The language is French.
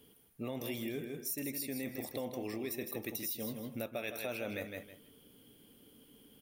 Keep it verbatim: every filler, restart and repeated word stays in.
Landrieux, sélectionné pourtant pour jouer cette compétition, n'apparaîtra jamais.